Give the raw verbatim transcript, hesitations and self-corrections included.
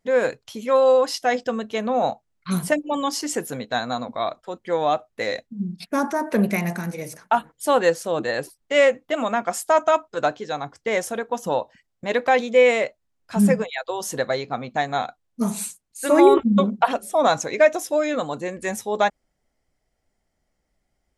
る起業したい人向けのはい。専門の施設みたいなのが東京はあって、うんスタートアップみたいな感じですか？あ、そうです、そうです。で、でもなんかスタートアップだけじゃなくて、それこそメルカリでうん。稼ぐにはどうすればいいかみたいなあ、質そういう問と、のも、あ、そうなんですよ。意外とそういうのも全然相談